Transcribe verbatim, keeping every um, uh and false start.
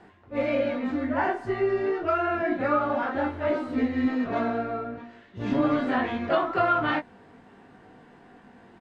Et je vous l'assure, il y aura de la fraîcheur. Je vous invite encore à